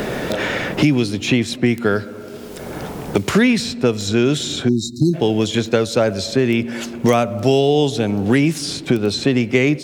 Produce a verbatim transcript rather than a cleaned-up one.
He was the chief speaker. The priest of Zeus, whose temple was just outside the city, brought bulls and wreaths to the city gates